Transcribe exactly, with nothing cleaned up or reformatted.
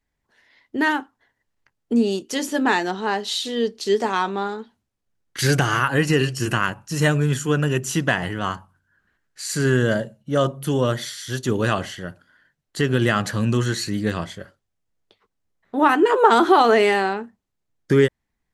那你这次买的话是直达吗？直达，而且是直达。之前我跟你说那个七百是吧？是要坐十九个小时，这个两程都是十一个小时。哇，那蛮好的呀。